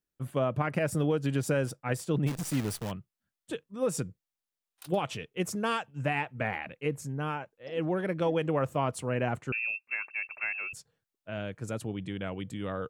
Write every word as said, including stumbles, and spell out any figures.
uh, Podcast in the Woods who just says, I still need to see this one. Just, listen, watch it. It's not that bad. It's not. And we're going to go into our thoughts right after, because uh, that's what we do now. We do our